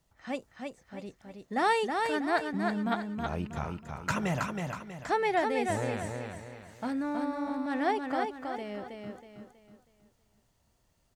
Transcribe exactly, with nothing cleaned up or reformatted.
はいはいはい、ライカな沼、ライカカメラカメラカメラです。あのー、まあライカって